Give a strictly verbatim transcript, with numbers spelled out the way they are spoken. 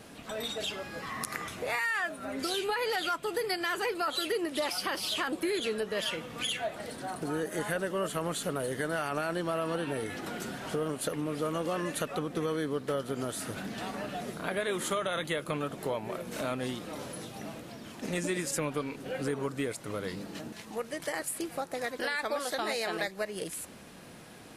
দুই মহিলা যতদিনে না যাইব ততদিন দেশ শান্তি হইবে না দেশে। এখানে কোনো সমস্যা নাই, এখানে হানাহানি মারামারি নেই, জনগণ স্বার্থপূর্তভাবে ভোট দেওয়ার জন্য আসছে। আগের উৎসবটা আর কি এখন একটু কম, এই নিজের ইচ্ছে মতন যে ভোট দিয়ে আসতে পারে। ভোট দিতে আসছি, পথে ঘাটে সমস্যা নাই, আমরা একবারই আইছি।